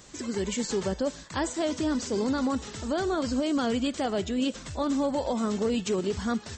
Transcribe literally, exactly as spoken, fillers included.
گزارش صحبت‌ها از حیات همسالانمان و موضوعهای مورد توجه آنها و آهنگ‌های جالب هم